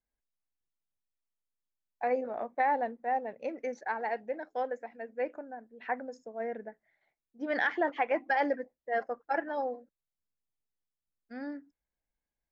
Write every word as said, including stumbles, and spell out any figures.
ايوه، اه فعلا فعلا، إيه إيش على قدنا خالص، احنا ازاي كنا بالحجم الصغير ده؟ دي من احلى الحاجات بقى اللي بتفكرنا و... مم.